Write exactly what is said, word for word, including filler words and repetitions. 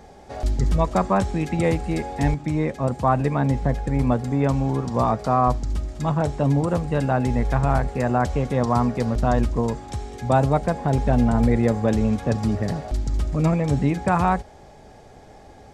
इस मौका पर पीटीआई के एमपीए और पार्लिमानी सेक्रेटरी मजहबी अमूर व अकाफ महर तैमूर अमजद लाली ने कहा कि इलाके के अवाम के मसाइल को बरवक़्त हल करना मेरी अव्वलीन तरजीह है। उन्होंने मज़ीद कहा